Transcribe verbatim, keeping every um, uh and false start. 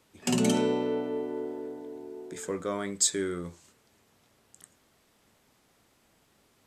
before going to